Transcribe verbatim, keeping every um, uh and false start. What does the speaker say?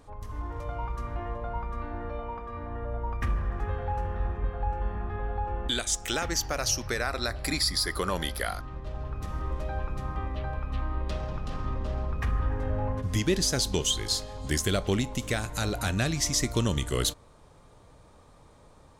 Las claves para superar la crisis económica. Diversas voces, desde la política al análisis económico.